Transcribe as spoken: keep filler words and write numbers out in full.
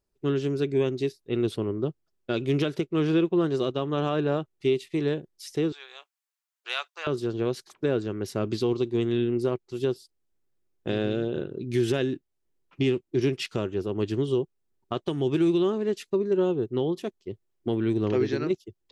Teknolojimize güveneceğiz eninde sonunda. Ya güncel teknolojileri kullanacağız. Adamlar hala P H P ile site yazıyor ya. React'la yazacaksın, JavaScript'le yazacaksın mesela. Biz orada güvenilirliğimizi arttıracağız. Hı hı. Ee, güzel bir ürün çıkaracağız. Amacımız o. Hatta mobil uygulama bile çıkabilir abi. Ne olacak ki? Mobil uygulama Tabii dediğin ne canım. ki?